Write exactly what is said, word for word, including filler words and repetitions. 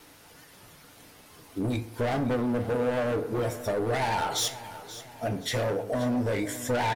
We crumble the board with a rasp until only fragments